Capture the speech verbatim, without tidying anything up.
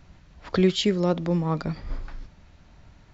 включи влад бумага